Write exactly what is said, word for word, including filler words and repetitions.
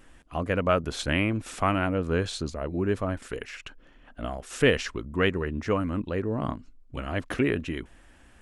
I'll get about the same fun out of this as I would if I fished, and I'll fish with greater enjoyment later on, when I've cleared you.